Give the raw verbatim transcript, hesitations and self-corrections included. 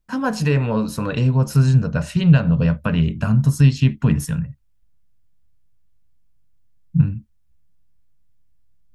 田町でもその英語通じるんだったらフィンランドがやっぱりダントツいちいっぽいですよね。うん。